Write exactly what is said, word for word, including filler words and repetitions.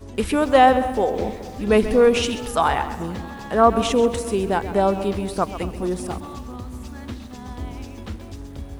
If you're there before, you may throw a sheep's eye at me, and I'll be sure to see that they'll give you something for yourself.